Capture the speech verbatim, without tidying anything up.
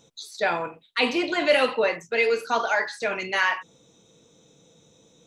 Stone. I did live at Oakwoods, but it was called Archstone in that